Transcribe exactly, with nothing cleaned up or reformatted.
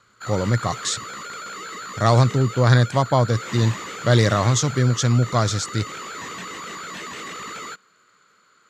kolme kaksi. Rauhan tultua hänet vapautettiin välirauhan sopimuksen mukaisesti